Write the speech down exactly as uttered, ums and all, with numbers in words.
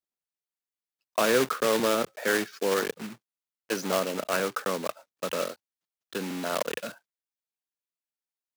Iochroma periflorium is not an Iochroma, but a Dunalia.